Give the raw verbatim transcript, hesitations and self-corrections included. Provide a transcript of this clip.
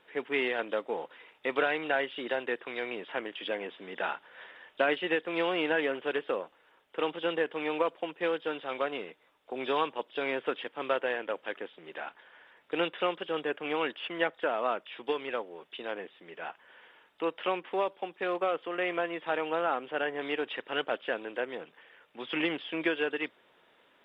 회부해야 한다고 에브라임 라이시 이란 대통령이 삼일 주장했습니다. 라이시 대통령은 이날 연설에서 트럼프 전 대통령과 폼페오 전 장관이 공정한 법정에서 재판받아야 한다고 밝혔습니다. 그는 트럼프 전 대통령을 침략자와 주범이라고 비난했습니다. 또 트럼프와 폼페오가 솔레이마니 사령관을 암살한 혐의로 재판을 받지 않는다면 무슬림 순교자들이